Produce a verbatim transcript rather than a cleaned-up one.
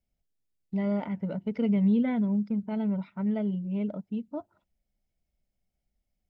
لا لا، هتبقى فكرة جميلة. انا ممكن فعلا اروح عاملة اللي هي القطيفة.